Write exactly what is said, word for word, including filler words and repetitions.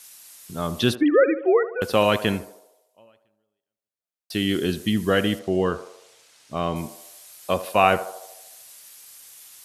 Um, just be ready for it. That's all I can to you is be ready for um, a five